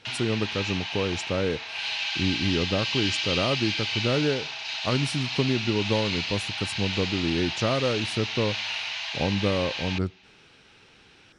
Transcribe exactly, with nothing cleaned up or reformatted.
i onda kažemo ko je i šta je i, i odakle i šta radi i tako dalje, ali mislim da to nije bilo dovoljno i posle kad smo dobili H R-a i sve to, onda, onda